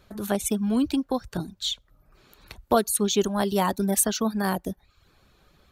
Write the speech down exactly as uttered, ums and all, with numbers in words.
vai ser muito importante. Pode surgir um aliado nessa jornada.